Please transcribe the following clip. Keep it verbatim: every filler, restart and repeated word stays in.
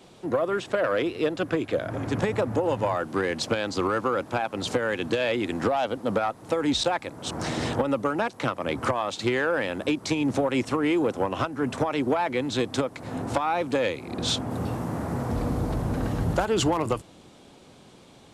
Brothers Ferry in Topeka. The Topeka Boulevard Bridge spans the river at Pappins Ferry today. You can drive it in about thirty seconds. When the Burnett Company crossed here in eighteen forty-three with one hundred twenty wagons, it took five days. That is one of the